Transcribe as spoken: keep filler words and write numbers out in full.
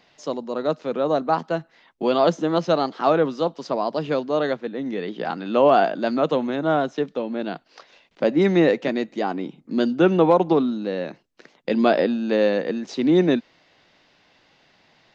الدرجات في الرياضه البحته، وناقص لي مثلا حوالي بالظبط سبعتاشر درجه في الانجليش، يعني اللي هو لميتهم هنا سبتهم هنا. فدي م- كانت يعني من ضمن برضو ال الم... ال... السنين